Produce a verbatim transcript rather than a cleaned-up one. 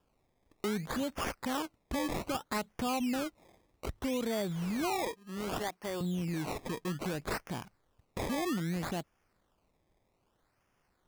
U dziecka to są atomy, które wy nie zapełniliście u dziecka. Czym nie zapełniliście?